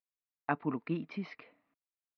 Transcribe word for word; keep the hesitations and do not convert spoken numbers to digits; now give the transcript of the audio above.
Apologetisk